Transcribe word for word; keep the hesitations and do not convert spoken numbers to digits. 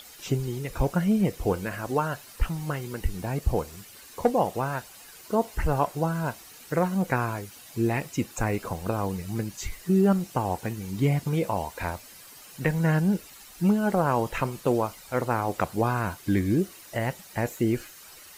ชิ้นนี้เนี่ยเขาก็ให้เหตุผลนะครับว่าทำไมมันถึงได้ผลเขาบอกว่าก็เพราะว่าร่างกายและจิตใจของเราเนี่ยมันเชื่อมต่อกันอย่างแยกไม่ออกครับดังนั้นเมื่อเราทำตัวราวกับว่าหรือ act as if